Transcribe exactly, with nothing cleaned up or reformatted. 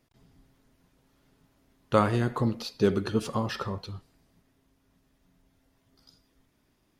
Daher kommt der Begriff Arschkarte.